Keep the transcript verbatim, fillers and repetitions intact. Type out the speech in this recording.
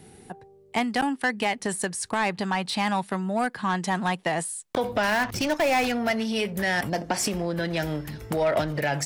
And don't forget to subscribe to my channel for more content like this. Ito pa, sino kaya yung manhid na nagpasimuno niyang war on drugs